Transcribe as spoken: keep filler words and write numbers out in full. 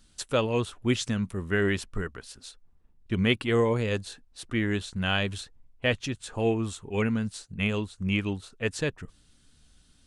fellows wish them for various purposes: to make arrowheads, spears, knives, hatchets, hoes, ornaments, nails, needles, et cetera.